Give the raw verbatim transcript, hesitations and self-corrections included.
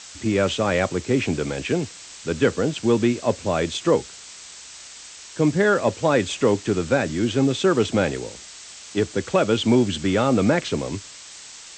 P S I application dimension, the difference will be applied stroke. Compare applied stroke to the values in the service manual. If the clevis moves beyond the maximum,